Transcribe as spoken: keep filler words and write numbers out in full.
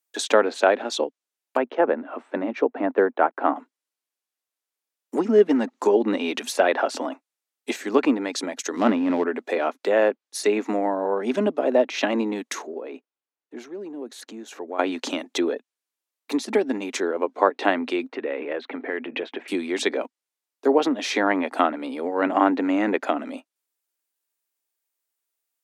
to Start a Side Hustle by Kevin of financial panther dot com. We live in the golden age of side hustling. If you're looking to make some extra money in order to pay off debt, save more, or even to buy that shiny new toy, there's really no excuse for why you can't do it. Consider the nature of a part-time gig today as compared to just a few years ago. There wasn't a sharing economy or an on-demand economy.